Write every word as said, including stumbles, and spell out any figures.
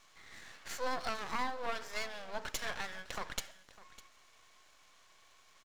For an hour then walked and talked.